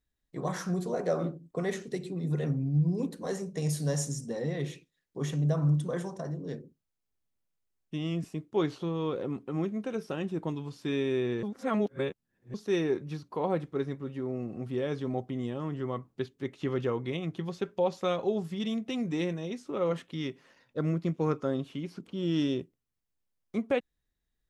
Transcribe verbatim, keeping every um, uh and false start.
Eu acho muito legal. E quando eu escutei que o livro é muito mais intenso nessas ideias, poxa, me dá muito mais vontade de ler. Sim, sim. Pô, isso é, é muito interessante quando você, você, é mu- é, você discorde, por exemplo, de um, um viés, de uma opinião, de uma perspectiva de alguém, que você possa ouvir e entender, né? Isso eu acho que é muito importante. Isso que impede.